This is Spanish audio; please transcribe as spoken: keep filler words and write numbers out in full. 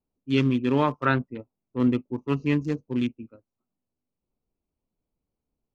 y emigró a Francia, donde cursó ciencias políticas.